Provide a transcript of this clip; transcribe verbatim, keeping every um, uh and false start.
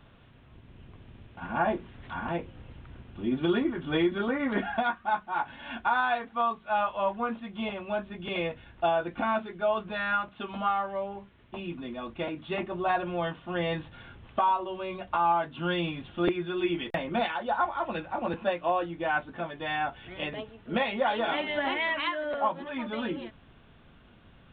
Alright, alright. Please believe it, please believe it. Alright, folks, uh, uh, once again, once again, uh, the concert goes down tomorrow evening, okay? Jacob Lattimore and Friends, Following Our Dreams. Please believe it. Hey, man, I, I, I want to I want to thank all you guys for coming down. And, thank you. Man, yeah, yeah. Thanks for having us. Oh, please believe it.